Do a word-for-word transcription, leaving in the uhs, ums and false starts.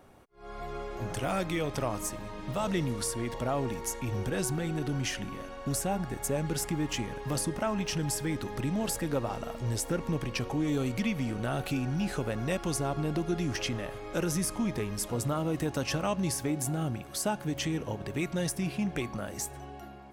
Dragi otroci, vabljeni v svet pravljic in brezmejne domišljije. Vsak decembrski večer vas v pravljičnem svetu Primorskega vala nestrpno pričakujejo igrivi junaki in njihove nepozabne dogodivščine. Raziskujte in spoznavajte ta čarobni svet z nami vsak večer ob devetnajstih in petnajst.